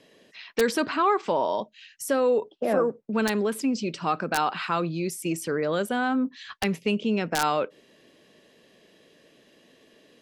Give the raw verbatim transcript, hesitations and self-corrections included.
They're so powerful. So yeah. for when I'm listening to you talk about how you see surrealism, I'm thinking about